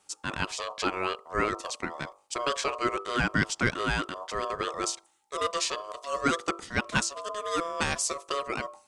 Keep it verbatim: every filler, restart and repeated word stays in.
and actually generate royalties from them. So make sure to go to E I Merch dot I O and join the waitlist. In addition, if you like the podcast and you're giving me a massive favor, I'm